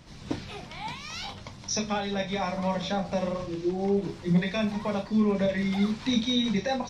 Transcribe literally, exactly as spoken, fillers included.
Sekali lagi armor shatter diberikan kepada Kuro dari Tiki, ditembak